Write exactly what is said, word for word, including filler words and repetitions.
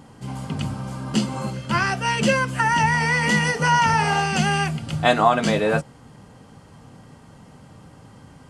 I think you're crazy. And automated.